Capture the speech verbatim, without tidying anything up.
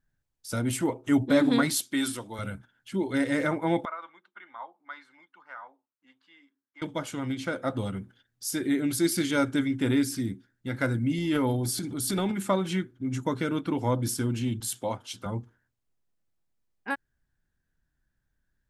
sabe? Tipo, eu pego Uhum. mais peso agora. Tipo, é, é é uma parada muito primal, mas muito real e que eu particularmente a- adoro. Cê- Eu não sei se você já teve interesse em academia ou se, se não, me fala de, de qualquer outro hobby seu de, de esporte e tal.